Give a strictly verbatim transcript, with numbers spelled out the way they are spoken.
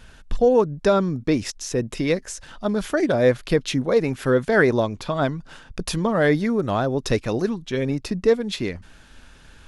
"Poor dumb beast," said T X. "I'm afraid I have kept you waiting for a very long time, but tomorrow you and I will take a little journey to Devonshire."